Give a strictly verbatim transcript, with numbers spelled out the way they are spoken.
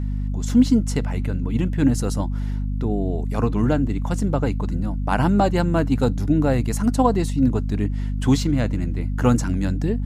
뭐 숨쉰채 발견 뭐 이런 표현을 써서 또 여러 논란들이 커진 바가 있거든요. 말 한마디 한마디가 누군가에게 상처가 될 수 있는 것들을 조심해야 되는데 그런 장면들